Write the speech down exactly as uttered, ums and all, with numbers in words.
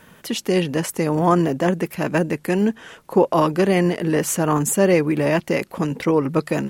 تشتیج دست وان درد که ودکن که آگرین لسرانسر ولایت کنترول بکن.